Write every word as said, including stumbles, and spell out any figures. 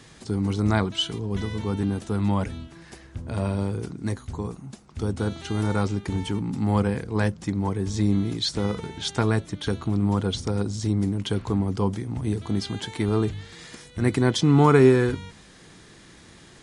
To je možda najlepše u ovo doba godine, a to je more. Uh, nekako, to je ta čuvena razlika među more leti, more zimi, šta, šta leti čekamo od mora, šta zimi ne očekujemo, a dobijemo, iako nismo očekivali. Na neki način more je